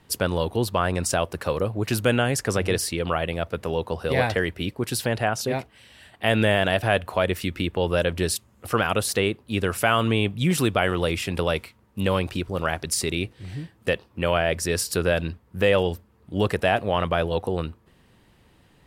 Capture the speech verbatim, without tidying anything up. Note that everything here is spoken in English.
It's been locals buying in South Dakota, which has been nice because I get to see them riding up at the local hill yeah. at Terry Peak, which is fantastic. Yeah. And then I've had quite a few people that have just, from out of state, either found me, usually by relation to like knowing people in Rapid City mm-hmm. that know I exist. So then they'll look at that and want to buy local and